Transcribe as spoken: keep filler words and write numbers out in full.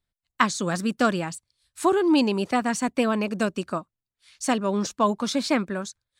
As súas vitorias foron minimizadas até o anecdótico. Salvo uns poucos exemplos,